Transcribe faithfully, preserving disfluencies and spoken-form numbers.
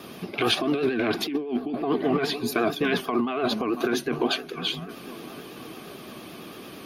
Los fondos del archivo ocupan unas instalaciones formadas por tres depósitos.